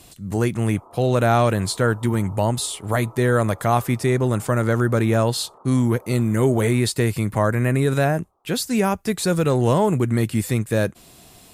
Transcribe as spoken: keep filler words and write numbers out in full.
blatantly pull it out and start doing bumps right there on the coffee table in front of everybody else who in no way is taking part in any of that. Just the optics of it alone would make you think that